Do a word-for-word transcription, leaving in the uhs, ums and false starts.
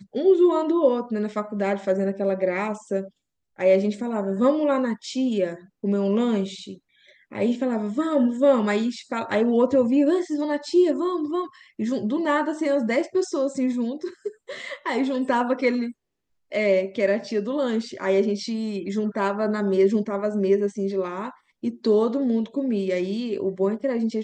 um zoando o outro, né, na faculdade, fazendo aquela graça. Aí a gente falava, vamos lá na tia comer um lanche. Aí falava, vamos, vamos. Aí, fa- aí o outro ouvia, "Ah, vocês vão na tia, vamos, vamos. E jun- do nada, assim, as dez pessoas assim junto. Aí juntava aquele, é, que era a tia do lanche. Aí a gente juntava na mesa, juntava as mesas assim de lá e todo mundo comia. Aí o bom é que a gente